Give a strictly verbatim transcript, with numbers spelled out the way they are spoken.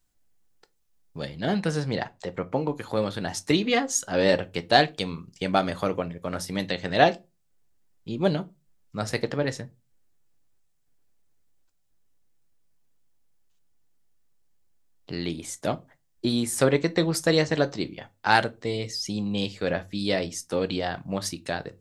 Bueno, entonces mira, te propongo que juguemos unas trivias, a ver qué tal, quién, quién va mejor con el conocimiento en general. Y bueno, no sé qué te parece. Listo. ¿Y sobre qué te gustaría hacer la trivia? Arte, cine, geografía, historia, música,